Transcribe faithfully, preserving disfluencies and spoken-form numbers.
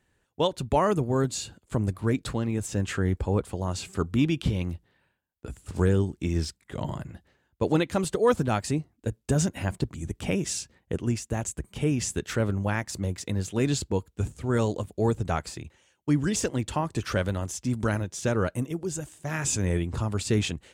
Well, to borrow the words from the great twentieth century poet-philosopher B B King, the thrill is gone. But when it comes to orthodoxy, that doesn't have to be the case. At least that's the case that Trevin Wax makes in his latest book, The Thrill of Orthodoxy. We recently talked to Trevin on Steve Brown, et cetera, and it was a fascinating conversation.